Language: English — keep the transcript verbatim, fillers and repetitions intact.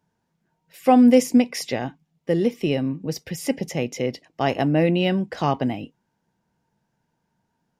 From this mixture, the lithium was precipitated by ammonium carbonate.